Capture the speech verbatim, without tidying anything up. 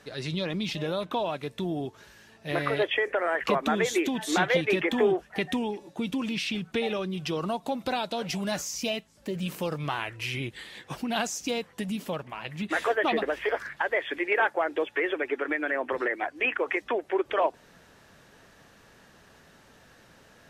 ai signori amici dell'Alcoa che tu eh, ma cosa c'entra l'Alcoa? Che tu ma vedi, stuzzichi, ma vedi che, che, tu, tu... che tu cui tu lisci il pelo ogni giorno. Ho comprato oggi una assiette di formaggi, una assiette di formaggi. Ma cosa no, c'entra? Ma... Ma adesso ti dirà quanto ho speso, perché per me non è un problema. Dico che tu purtroppo